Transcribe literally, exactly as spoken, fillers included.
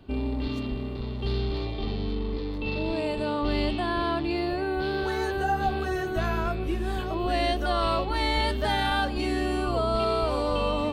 With or without you. With or without you. With or without you. Oh.